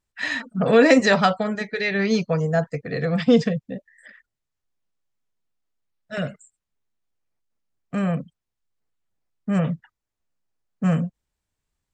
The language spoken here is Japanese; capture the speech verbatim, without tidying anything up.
オレンジを運んでくれるいい子になってくれればいいのにね。うん、うん、うん、うん。